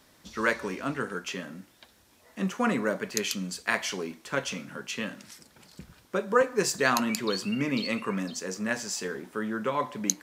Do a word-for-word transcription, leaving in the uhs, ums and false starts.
directly under her chin, and twenty repetitions actually touching her chin. But break this down into as many increments as necessary for your dog to be